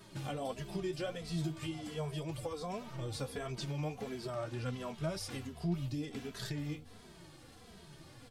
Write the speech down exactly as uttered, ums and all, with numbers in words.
Alors du coup les jams existent depuis environ trois ans, euh, ça fait un petit moment qu'on les a déjà mis en place et du coup l'idée est de créer